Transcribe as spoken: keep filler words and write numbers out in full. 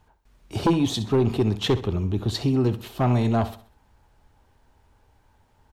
he used to drink in the Chippenham because he lived, funnily enough,